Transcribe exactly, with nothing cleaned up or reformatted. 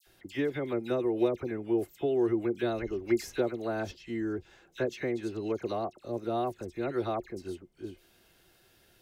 give him another weapon in Will Fuller, who went down, I think it was week seven last year. That changes the look of the, of the offense. DeAndre Hopkins is, is